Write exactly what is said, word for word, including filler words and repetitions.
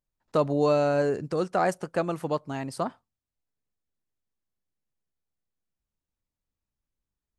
طب وانت قلت عايز تكمل في بطنة يعني، صح؟